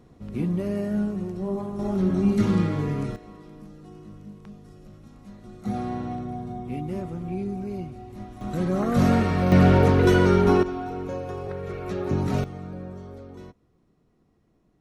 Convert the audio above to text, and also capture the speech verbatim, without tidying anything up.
You never wanna leave me. You never knew me at all.